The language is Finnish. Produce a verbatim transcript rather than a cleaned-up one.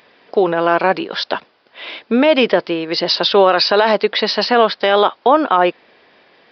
kuunnellaan radiosta. Meditatiivisessa suorassa lähetyksessä selostajalla on aika